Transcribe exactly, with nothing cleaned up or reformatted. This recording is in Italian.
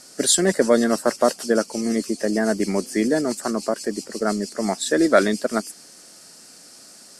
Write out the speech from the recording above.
Persone che vogliono far parte della community italiana di Mozilla e non fanno parte di programmi promossi a livello internazionale.